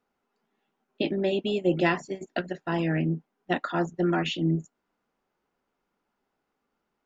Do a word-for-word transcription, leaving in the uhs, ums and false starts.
It may be the gases of the firing that caused the Martians.